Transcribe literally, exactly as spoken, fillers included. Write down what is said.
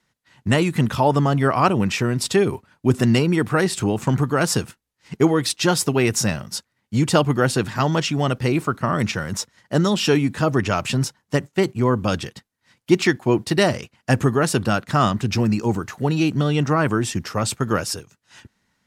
Now you can call them on your auto insurance too with the Name Your Price tool from Progressive. It works just the way it sounds. You tell Progressive how much you want to pay for car insurance, and they'll show you coverage options that fit your budget. Get your quote today at Progressive dot com to join the over twenty-eight million drivers who trust Progressive.